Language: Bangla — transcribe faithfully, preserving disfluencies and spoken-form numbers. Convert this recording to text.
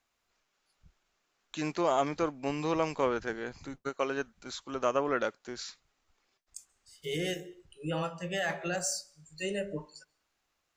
কিন্তু আমি তোর বন্ধু হলাম কবে থেকে? তুই তো কলেজে স্কুলে দাদা বলে ডাকতিস। সে তুই আমার থেকে এক ক্লাস উঁচুতেই না পড়তিস।